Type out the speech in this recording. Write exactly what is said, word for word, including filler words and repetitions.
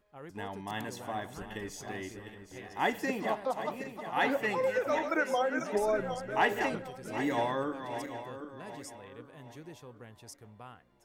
Now minus five for K-State. I think, I think, I think we are legislative and judicial branches combined.